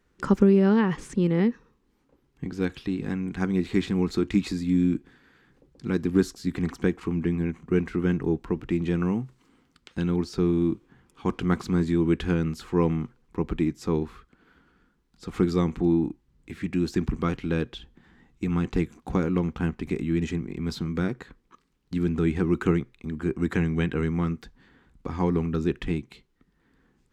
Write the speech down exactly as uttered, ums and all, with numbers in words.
cover your ass, you know? Exactly. And having education also teaches you like the risks you can expect from doing a rent-to-rent or property in general, and also how to maximize your returns from property itself. So for example, if you do a simple buy-to-let, it might take quite a long time to get your initial investment back, even though you have recurring recurring rent every month. But how long does it take?